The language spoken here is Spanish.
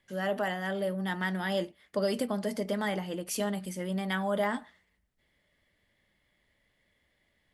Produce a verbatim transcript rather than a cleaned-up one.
ayudar para darle una mano a él. Porque viste con todo este tema de las elecciones que se vienen ahora.